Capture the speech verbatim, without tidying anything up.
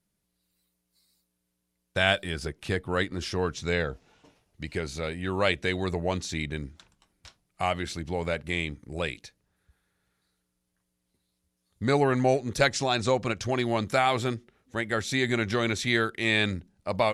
That is a kick right in the shorts there, because uh, you're right. They were the one seed and obviously blow that game late. Miller and Moulton text lines open at twenty-one thousand. Frank Garcia going to join us here in about